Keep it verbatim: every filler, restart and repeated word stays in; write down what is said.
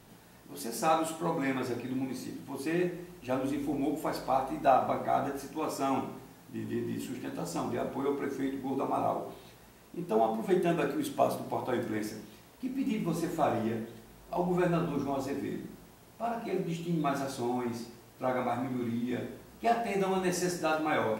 Você sabe os problemas aqui do município. Você já nos informou que faz parte da bancada de situação, de, de, de sustentação, de apoio ao prefeito Gordo Amaral. Então, aproveitando aqui o espaço do Portal Imprensa, que pedido você faria ao governador João Azevedo para que ele destine mais ações, traga mais melhoria, que atenda a uma necessidade maior?